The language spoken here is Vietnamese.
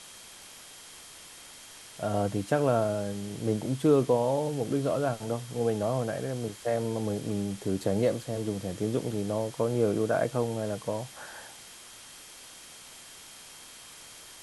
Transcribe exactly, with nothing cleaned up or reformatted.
Ờ, thì chắc là mình cũng chưa có mục đích rõ ràng đâu. Như mình nói hồi nãy đấy, mình xem mình mình thử trải nghiệm xem dùng thẻ tín dụng thì nó có nhiều ưu đãi không, hay là có